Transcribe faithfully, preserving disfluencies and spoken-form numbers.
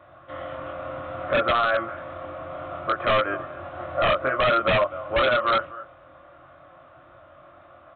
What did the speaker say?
because I'm retarded. Uh, say bye to the bell. Whatever.